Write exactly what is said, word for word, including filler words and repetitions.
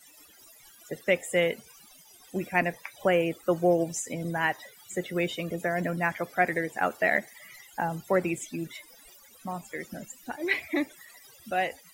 to fix it, we kind of play the wolves in that situation because there are no natural predators out there um, for these huge monsters most of the time. But